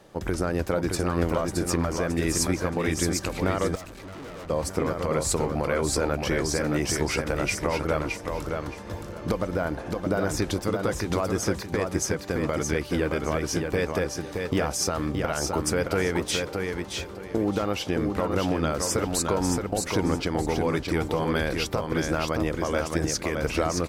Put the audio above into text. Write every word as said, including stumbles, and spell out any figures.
Priznanje tradicionalnim vlasnicima zemlje i svih aboriđinskih naroda da ostrva Torresovog Moreuza, na čijoj zemlji slušate naš program. Dobar dan, danas je četvrtak, dvadeset peti septembar dve hiljade dvadeset pete. Ja sam Branko Cvetojević. U današnjem programu na srpskom opširno ćemo govoriti o tome šta priznavanje palestinske državnosti